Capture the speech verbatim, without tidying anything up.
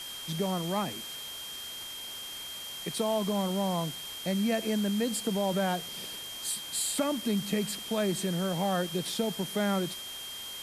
has gone right. It's all gone wrong. And yet in the midst of all that, something takes place in her heart that's so profound. It's